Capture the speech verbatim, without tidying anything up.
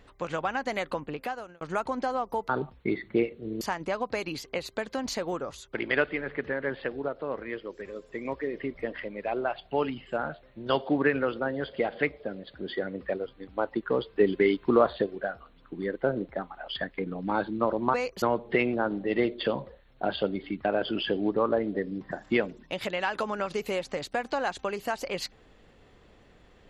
pues lo van a tener complicado. Nos lo ha contado a COPE es que... Santiago Peris, experto en seguros. Primero tienes que tener el seguro a todo riesgo, pero tengo que decir que en general las pólizas no cubren los daños que afectan exclusivamente a los neumáticos del vehículo asegurado, ni cubiertas ni cámara. O sea que lo más normal no tengan derecho a solicitar a su seguro la indemnización. En general, como nos dice este experto, las pólizas es